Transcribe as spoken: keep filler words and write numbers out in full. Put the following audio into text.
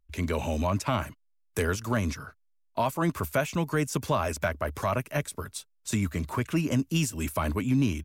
can go home on time. There's Grainger, offering professional-grade supplies backed by product experts so you can quickly and easily find what you need.